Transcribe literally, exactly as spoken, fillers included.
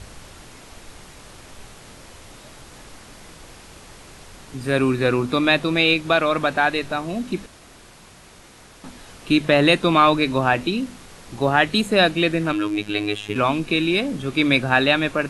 जरूर जरूर, तो मैं तुम्हें एक बार और बता देता हूँ कि कि पहले तुम आओगे गुवाहाटी। गुवाहाटी से अगले दिन हम लोग निकलेंगे शिलोंग के लिए, जो कि मेघालय में पड़ता है।